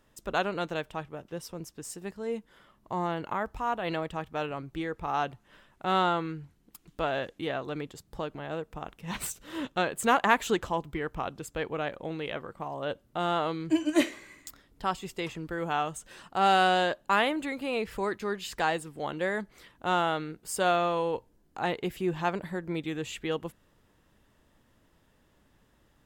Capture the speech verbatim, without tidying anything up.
but I don't know that I've talked about this one specifically on our pod. I know I talked about it on Beer Pod. Um, but yeah, let me just plug my other podcast. Uh, it's not actually called Beer Pod, despite what I only ever call it. Um, Tosche Station Brewhouse. Uh, I am drinking a Fort George Skies of Wonder. Um, so I, if you haven't heard me do the spiel before,